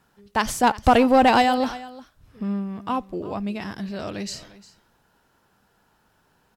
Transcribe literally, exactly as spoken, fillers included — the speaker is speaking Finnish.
tässä parin vuoden ajalla. Mm, apua, mikähän se olisi?